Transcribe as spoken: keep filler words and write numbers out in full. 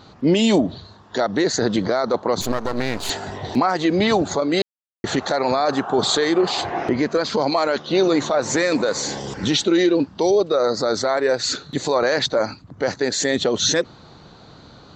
mil cabeças de gado aproximadamente. Mais de mil famílias que ficaram lá de poceiros e que transformaram aquilo em fazendas. Destruíram todas as áreas de floresta pertencente ao centro